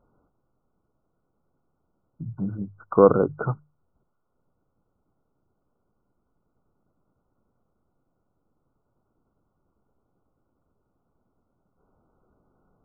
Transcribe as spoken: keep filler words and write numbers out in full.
Ujú, correcto.